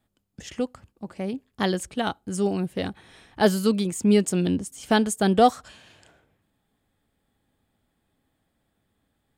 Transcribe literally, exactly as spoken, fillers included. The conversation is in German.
Schluck, okay, alles klar, so ungefähr. Also so ging es mir zumindest. Ich fand es dann doch